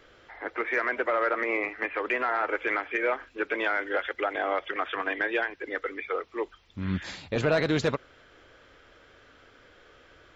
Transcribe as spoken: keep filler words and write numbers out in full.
Exclusivamente para ver a mi, mi sobrina recién nacida. Yo tenía el viaje planeado hace una semana y media y tenía permiso del club. Mm. Es verdad que tuviste...